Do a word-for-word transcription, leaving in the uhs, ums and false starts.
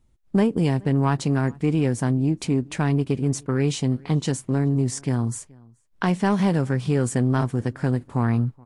Lately I've been watching art videos on YouTube trying to get inspiration and just learn new skills. I fell head over heels in love with acrylic pouring.